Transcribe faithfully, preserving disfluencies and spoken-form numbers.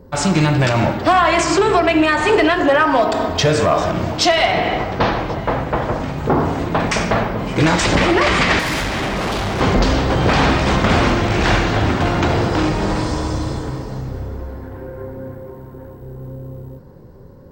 Ասին գնանք նրա մոտ։ Հա, ես ուզում եմ, որ մենք միասին գնանք նրա մոտ։ Չես վախենում։ Չէ։ Գնանք։ Գնանք։